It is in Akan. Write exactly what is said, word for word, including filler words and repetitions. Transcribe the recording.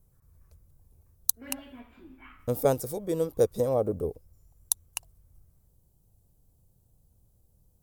Mfrantefo binom pɛ pɛnwa dodow.